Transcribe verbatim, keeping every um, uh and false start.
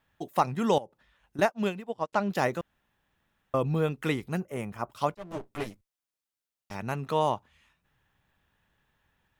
ฝั่งยุโรปและเมืองที่พวกเขาตั้งใจก็เอ่อเมืองกรีกนั่นเองครับเขาจะบุกกรีกแต่นั่นก็